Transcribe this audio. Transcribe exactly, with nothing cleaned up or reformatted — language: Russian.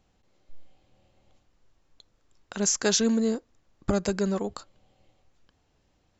расскажи мне про таганрог